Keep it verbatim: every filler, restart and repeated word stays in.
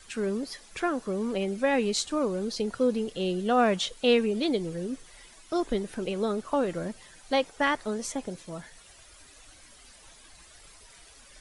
rooms, trunk room, and various storerooms, including a large, airy linen room, opened from a long corridor like that on the second floor.